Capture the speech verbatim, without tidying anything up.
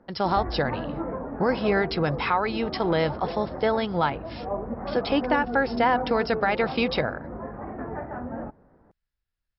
mental health journey. We're here to empower you to live a fulfilling life. So take that first step towards a brighter future.